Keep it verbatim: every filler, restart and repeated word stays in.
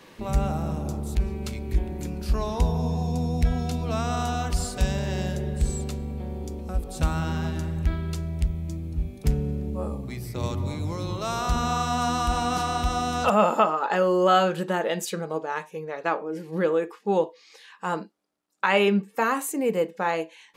Clouds, he could control our sense of time. Whoa. We thought we were alive. Oh, I loved that instrumental backing there. That was really cool. Um, I'm fascinated by